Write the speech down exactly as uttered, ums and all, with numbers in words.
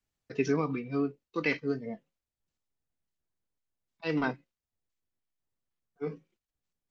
thế giới hòa bình hơn, tốt đẹp hơn chẳng hạn. Hay mà. Ừ.